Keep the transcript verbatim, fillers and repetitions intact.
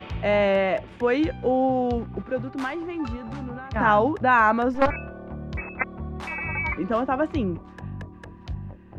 É, foi o, o produto mais vendido no Natal ah. da Amazon. Então eu tava assim...